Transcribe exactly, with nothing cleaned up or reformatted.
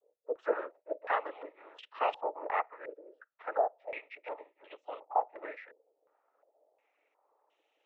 crossover operating cannot change the population.